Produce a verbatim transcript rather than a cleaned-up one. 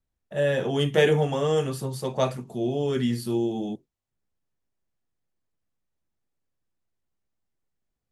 É, o Império Romano são só quatro cores, o